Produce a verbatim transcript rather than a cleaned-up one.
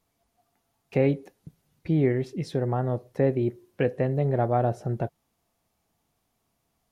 Kate Pierce y su hermano Teddy pretenden grabar a Santa Claus.